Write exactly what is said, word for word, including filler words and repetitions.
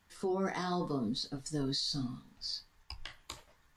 four albums of those songs.